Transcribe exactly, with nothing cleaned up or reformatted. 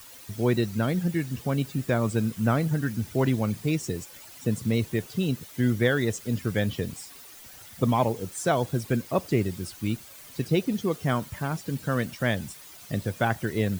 avoided nine hundred twenty-two thousand nine hundred forty-one cases since May fifteenth through various interventions. The model itself has been updated this week to take into account past and current trends and to factor in